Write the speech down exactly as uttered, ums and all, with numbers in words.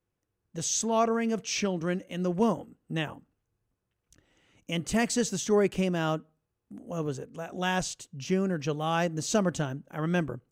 the slaughtering of children in the womb. Now, in Texas, the story came out, what was it, last June or July, in the summertime, I remember.